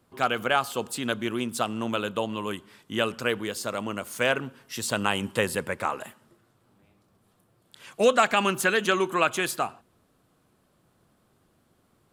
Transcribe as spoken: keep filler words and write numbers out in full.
care vrea să obțină biruința în numele Domnului, el trebuie să rămână ferm și să înainteze pe cale. O, dacă am înțelege lucrul acesta,